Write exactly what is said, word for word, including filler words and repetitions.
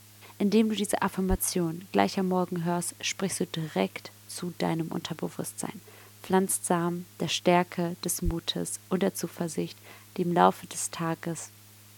Indem du diese Affirmation gleich am Morgen hörst, sprichst du direkt zu deinem Unterbewusstsein. Pflanzt Samen der Stärke, des Mutes und der Zuversicht, die im Laufe des Tages